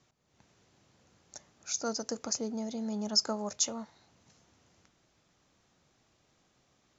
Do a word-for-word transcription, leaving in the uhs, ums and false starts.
что то ты в последнее время не разговорчива